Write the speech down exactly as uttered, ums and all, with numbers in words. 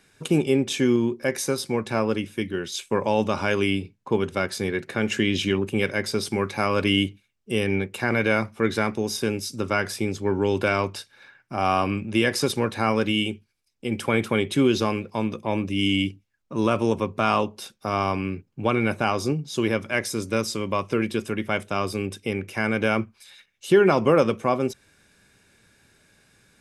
Looking into excess mortality figures for all the highly COVID vaccinated countries, you're looking at excess mortality in Canada, for example, since the vaccines were rolled out. Um, the excess mortality in twenty twenty-two is on, on, on the level of about um, one in a thousand. So we have excess deaths of about thirty to thirty-five thousand in Canada. Here in Alberta, the province